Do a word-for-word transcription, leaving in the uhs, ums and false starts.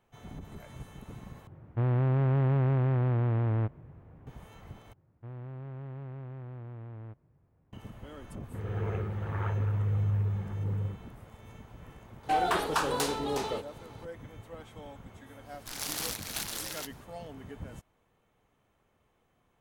Breaking the threshold, but you're going to have to do it. You got to be crawling to get that.